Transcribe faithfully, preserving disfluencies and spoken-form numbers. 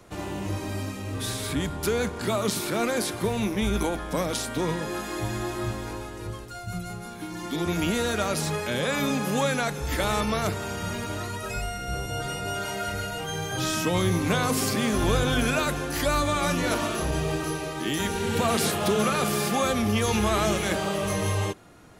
Si te casares conmigo, pastor, durmieras en buena cama. Soy nacido en la cabaña y pastora fue mi madre.